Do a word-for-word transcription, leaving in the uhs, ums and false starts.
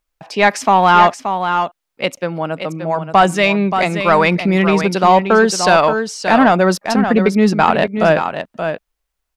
F T X fallout, fallout. It's been one of the more buzzing, more buzzing and growing and communities, growing with, developers, communities with developers. So, so I don't know. There was some pretty know, big news about it, news but, about it, but